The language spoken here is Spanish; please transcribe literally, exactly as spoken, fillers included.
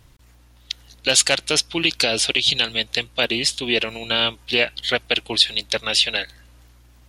Las cartas, publicadas originalmente en París, tuvieron una amplia repercusión internacional.